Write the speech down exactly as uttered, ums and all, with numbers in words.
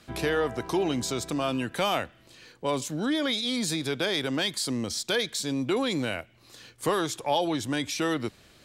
care of the cooling system on your car. Well, it's really easy today to make some mistakes in doing that. First, always make sure that